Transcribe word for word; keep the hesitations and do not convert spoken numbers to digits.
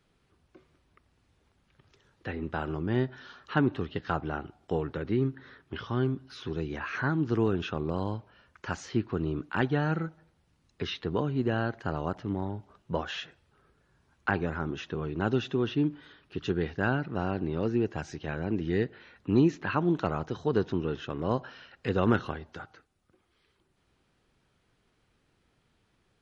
در این برنامه همینطور که قبلا قول دادیم میخوایم سوره حمد رو انشالله تصحیح کنیم اگر اشتباهی در تلاوت ما باشه. اگر هم اشتباهی نداشته باشیم که چه بهتر و نیازی به تصحیح کردن دیگه نیست، همون قرائت خودتون رو انشالله ادامه خواهید داد.